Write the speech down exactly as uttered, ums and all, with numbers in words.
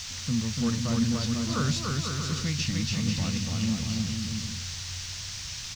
Number forty-five, first, which may change on the body.